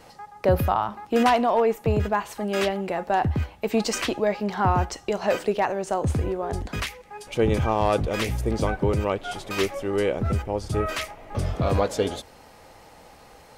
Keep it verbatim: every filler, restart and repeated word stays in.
go far. You might not always be the best when you're younger, but if you just keep working hard, you'll hopefully get the results that you want. Training hard, and if things aren't going right, just to work through it and think positive. Um, I'd say just